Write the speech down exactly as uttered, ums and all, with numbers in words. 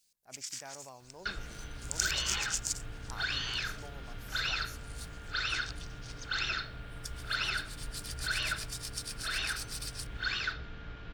aby ti daroval nový život, nový život a aby si mohol mať spásu.